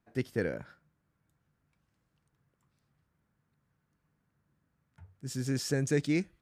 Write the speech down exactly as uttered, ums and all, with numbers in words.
ってきてる。This is his 戦績